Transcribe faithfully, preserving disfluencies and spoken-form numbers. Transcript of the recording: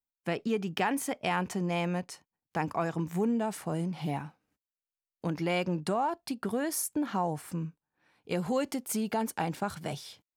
weil ihr die ganze Ernte nähmet, dank eurem wundervollen Herr. Und lägen dort die größten Haufen, ihr holtet sie ganz einfach weg,